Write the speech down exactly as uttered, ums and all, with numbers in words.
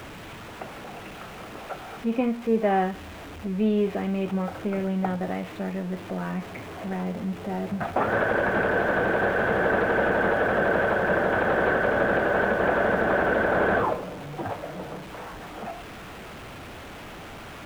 You can see the V's I made more clearly now that I started with black thread instead.